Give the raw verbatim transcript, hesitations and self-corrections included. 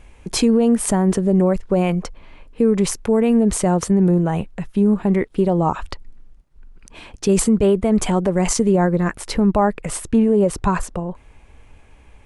the two winged sons of the north wind, who were disporting themselves in the moonlight a few hundred feet aloft. Jason bade them tell the rest of the Argonauts to embark as speedily as possible.